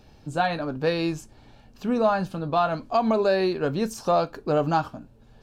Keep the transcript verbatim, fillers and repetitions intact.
Zayin Amud Beis, three lines from the bottom. Amar le Rav Yitzchak le Rav Nachman.